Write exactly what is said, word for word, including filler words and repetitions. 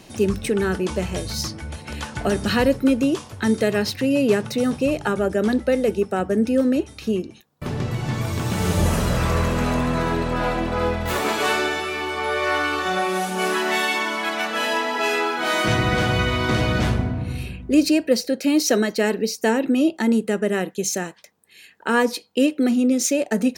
की चुनावी बहस। और भारत ने दी अंतर्राष्ट्रीय यात्रियों के आवागमन पर लगी पाबंदियों में ढील। लीजिए प्रस्तुत हैं समाचार विस्तार में अनीता बरार के साथ। आज एक महीने से अधिक